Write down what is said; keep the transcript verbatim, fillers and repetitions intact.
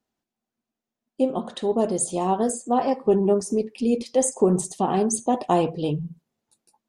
Im Oktober des Jahres war er Gründungsmitglied des Kunstvereins Bad Aibling.